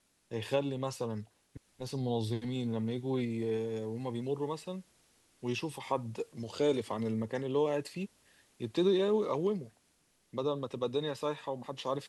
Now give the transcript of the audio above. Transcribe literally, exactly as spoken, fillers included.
هيخلي مثلا الناس المنظمين لما يجوا ي- وهم بيمروا مثلا ويشوفوا حد مخالف عن المكان اللي هو قاعد فيه، يبتدوا يقوموا، بدل ما تبقى الدنيا سايحة ومحدش عارف